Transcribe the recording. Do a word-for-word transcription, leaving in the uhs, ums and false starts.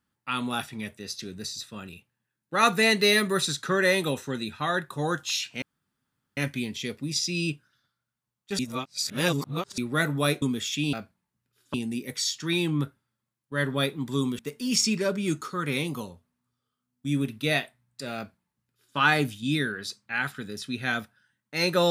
I'm laughing at this too. This is funny. Rob Van Dam versus Kurt Angle for the Hardcore Championship. We see just the red, white, blue machine in the Extreme Red, White, and Blue machine. The E C W Kurt Angle we would get uh, five years after this. We have Angle